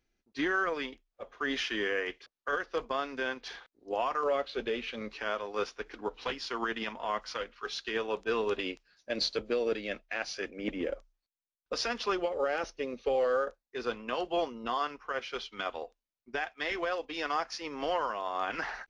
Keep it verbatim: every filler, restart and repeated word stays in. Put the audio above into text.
dearly appreciate earth-abundant water oxidation catalysts that could replace iridium oxide for scalability and stability in acid media. Essentially, what we're asking for is a noble, non-precious metal. That may well be an oxymoron,